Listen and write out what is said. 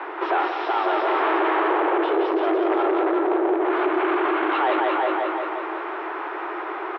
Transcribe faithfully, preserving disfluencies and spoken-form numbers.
solid.